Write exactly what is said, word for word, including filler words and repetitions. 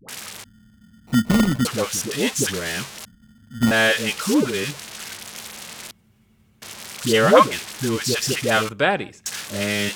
post to Instagram that included Gary Hogan, who was just kicked out of the baddies. And